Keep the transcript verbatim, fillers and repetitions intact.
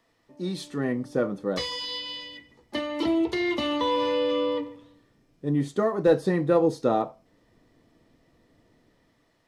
E string, seventh fret. Then you start with that same double stop,